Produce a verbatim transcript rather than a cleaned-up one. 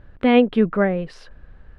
Thank you, Grace.